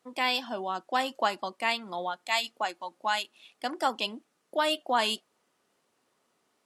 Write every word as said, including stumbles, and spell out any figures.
雞，佢話龜貴過雞，我話雞貴過龜，咁究竟龜貴